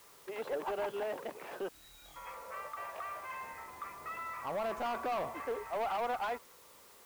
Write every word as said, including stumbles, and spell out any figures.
I want a taco. I want, I want a ice.